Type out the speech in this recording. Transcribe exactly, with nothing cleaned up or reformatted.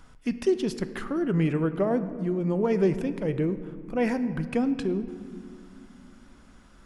It did just occur to me to regard you in the way they think I do, but I hadn't begun to.